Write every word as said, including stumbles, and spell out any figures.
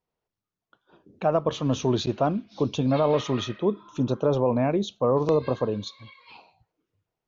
Cada persona sol·licitant consignarà la sol·licitud fins a tres balnearis per orde de preferència.